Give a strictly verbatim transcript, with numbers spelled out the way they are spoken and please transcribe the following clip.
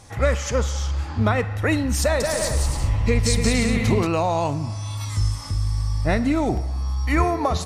Precious, my princess, it's been too long. And you, you must